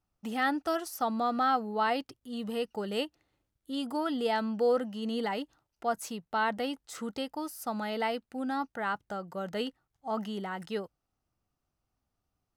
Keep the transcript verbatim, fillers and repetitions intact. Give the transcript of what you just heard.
ध्यान्तरसम्ममा white इभेकोले ego ल्याम्बोर्गिनीलाई पछि पार्दै छुटेको समयलाई पुनः प्राप्त गर्दै अघि लाग्यो।